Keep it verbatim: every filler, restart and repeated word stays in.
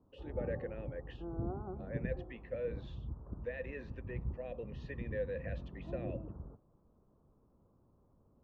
Mostly about economics, uh, and that's because that is the big problem sitting there that has to be solved.